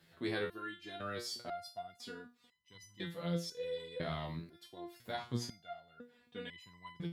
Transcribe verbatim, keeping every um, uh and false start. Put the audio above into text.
We had a very generous uh, sponsor just give us a um, twelve thousand dollars donation, one of the